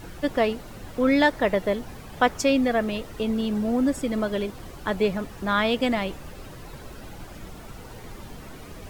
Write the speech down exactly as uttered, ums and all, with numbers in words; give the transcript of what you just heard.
കൈ, ഉള്ള കടതൽ, പച്ചൈ നിറമേ എന്നീ മൂന്ന് സിനിമകളിൽ അദ്ദേഹം നായകനായി.